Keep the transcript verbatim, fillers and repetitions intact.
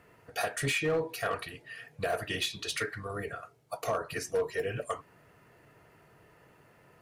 Patricio County Navigation District Marina, a park is located on